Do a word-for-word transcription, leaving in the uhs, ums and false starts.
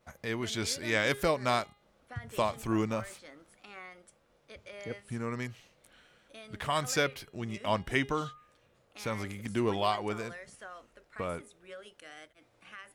it was just, yeah, it felt not thought through enough. And it is yep. You know what I mean? The concept, when you on paper, sounds like you could do a lot with it. So the price but is really good. It has